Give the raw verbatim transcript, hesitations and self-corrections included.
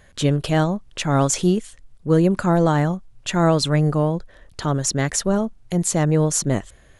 Jim Kell, Charles Heath, William Carlisle, Charles Ringgold, Thomas Maxwell, and Samuel Smith.